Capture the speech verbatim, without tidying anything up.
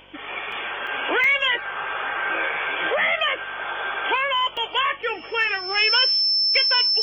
Remus! Remus! Turn off the vacuum cleaner, Remus! Get that